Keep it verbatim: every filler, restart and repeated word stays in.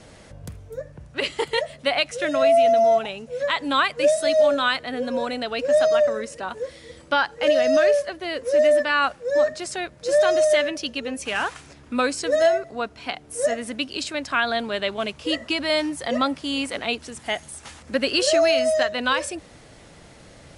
They're extra noisy in the morning. At night, they sleep all night, and in the morning, they wake us up like a rooster. But anyway, most of the, so there's about, what, just, so, just under seventy gibbons here. Most of them were pets. So there's a big issue in Thailand where they want to keep gibbons and monkeys and apes as pets. But the issue is that they're nice and